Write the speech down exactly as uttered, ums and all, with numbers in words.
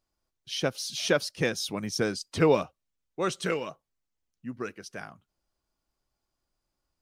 chef's chef's kiss when he says, Tua, where's Tua? You break us down.